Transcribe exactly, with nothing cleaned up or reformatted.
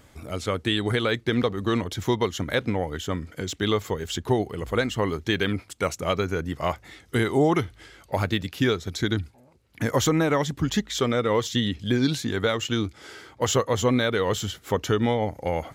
Altså, det er jo heller ikke dem, der begynder til fodbold som atten-årige, som uh, spiller for F C K eller for landsholdet. Det er dem, der startede, da de var uh, otte og har dedikeret sig til det. Og sådan er det også i politik, sådan er det også i ledelse i erhvervslivet, og, så, og sådan er det også for tømrere og